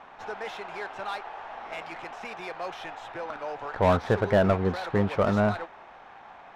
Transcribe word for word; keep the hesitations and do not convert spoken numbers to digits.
The mission here tonight, and you can see the emotion spilling over. Come on, see if I get another good screenshot in there.